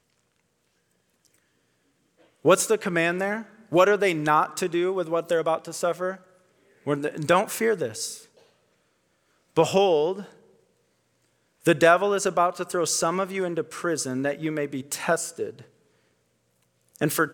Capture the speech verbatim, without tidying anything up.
What's the command there? What are they not to do with what they're about to suffer? Don't fear this. Behold, the devil is about to throw some of you into prison that you may be tested. And for